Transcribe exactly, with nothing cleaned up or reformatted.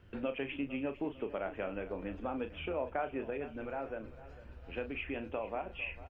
Jednocześnie Dzień Odpustu Parafialnego, więc mamy trzy okazje za jednym razem, żeby świętować.